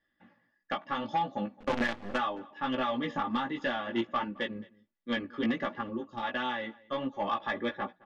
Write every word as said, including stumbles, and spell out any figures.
กับทางห้องของโรงแรมของเรา ทางเราไม่สามารถที่จะ refund เป็นเงินคืนให้กับทางลูกค้าได้ ต้องขออภัยด้วยครับ